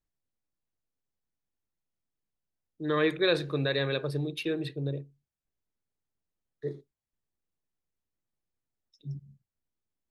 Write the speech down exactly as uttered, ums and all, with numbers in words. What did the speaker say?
No, yo creo que la secundaria, me la pasé muy chido en mi secundaria. Sí.